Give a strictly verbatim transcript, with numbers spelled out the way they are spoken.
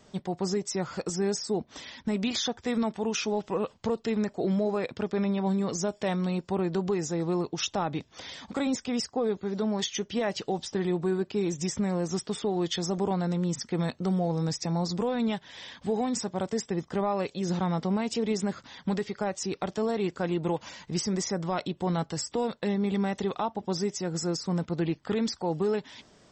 і по позиціях ЗСУ. Найбільш активно порушував противник умови припинення вогню за темної пори доби, заявили у штабі. Українські військові повідомили, що п'ять обстрілів бойовики здійснили, застосовуючи заборонене мінськими домовленостями озброєння. Вогонь сепаратисти відкривали із гранатометів різних модифікацій, артилерії калібру вісімдесят два і понад сто міліметрів, а по позиціях ЗСУ неподалік Кримського били